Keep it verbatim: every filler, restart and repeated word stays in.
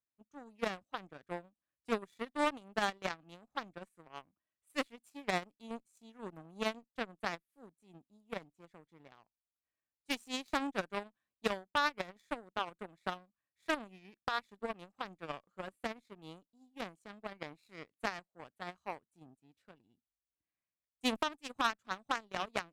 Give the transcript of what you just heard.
住院患者中，九十多名的两名患者死亡，四十七人因吸入浓烟，正在附近医院接受治疗。据悉，伤者中有八人受到重伤，剩余八十多名患者和三十名医院相关人士在火灾后紧急撤离。警方计划传唤疗养